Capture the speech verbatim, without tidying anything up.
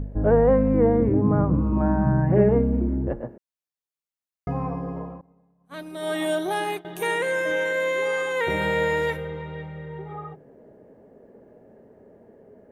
Hey, hey, mama, hey. I know you like it.